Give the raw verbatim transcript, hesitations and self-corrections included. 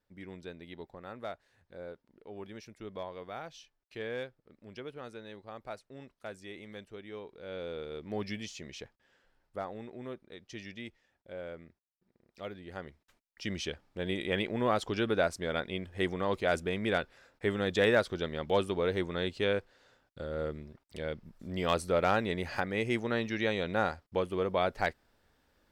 بیرون زندگی بکنن و آوردیمشون توی باغ وحش که اونجا بتونن زندگی بکنن. پس اون قضیه اینونتوری و موجودیش چی میشه و اون اونو چجوری آره دیگه همین چی میشه، یعنی یعنی اونو از کجا به دست میارن این حیونا که از بین میرن، حیوانات جدید از کجا میان؟ باز دوباره حیوانایی که نیاز دارن، یعنی همه حیونا اینجوریان یا نه باز دوباره باید تک